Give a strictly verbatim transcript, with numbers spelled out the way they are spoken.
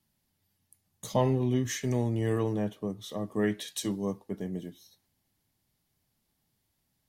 Convolutional neural networks are great to work with images.